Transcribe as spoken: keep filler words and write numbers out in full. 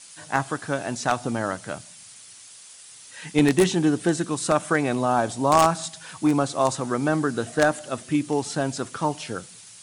Africa, and South America. In addition to the physical suffering and lives lost, we must also remember the theft of people's sense of culture.